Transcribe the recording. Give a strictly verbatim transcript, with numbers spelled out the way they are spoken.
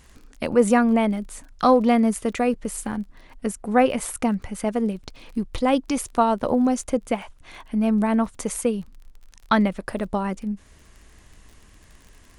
It was young Leonard, old Leonard the draper's son, as great a scamp as ever lived, who plagued his father almost to death and then ran off to sea. I never could abide him.